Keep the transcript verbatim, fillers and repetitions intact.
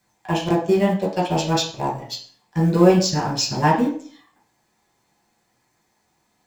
Es retiren totes les vesprades, enduent-se el salari